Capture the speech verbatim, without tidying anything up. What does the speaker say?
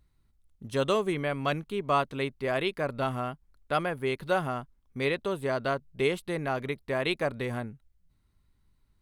ਜਦੋਂ ਵੀ ਮੈਂ ਮਨ ਕੀ ਬਾਤ ਲਈ ਤਿਆਰੀ ਕਰਦਾ ਹਾਂ ਤਾਂ ਮੈਂ ਵੇਖਦਾ ਹਾਂ ਮੇਰੇ ਤੋਂ ਜ਼ਿਆਦਾ ਦੇਸ਼ ਦੇ ਨਾਗਰਿਕ ਤਿਆਰੀ ਕਰਦੇ ਹਨ।